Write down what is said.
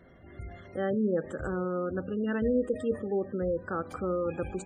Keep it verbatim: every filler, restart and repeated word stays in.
Нет, например, они не такие плотные, как, допустим,